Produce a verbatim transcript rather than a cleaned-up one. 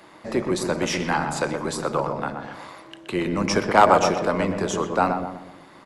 Questa vicinanza di questa donna, che non cercava certamente soltanto